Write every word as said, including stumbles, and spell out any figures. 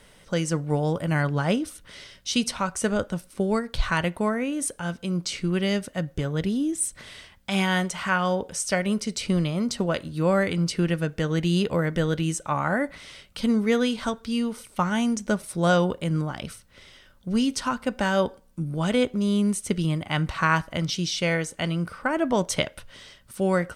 plays a role in our life. She talks about the four categories of intuitive abilities and how starting to tune in to what your intuitive ability or abilities are can really help you find the flow in life. We talk about what it means to be an empath, and she shares an incredible tip for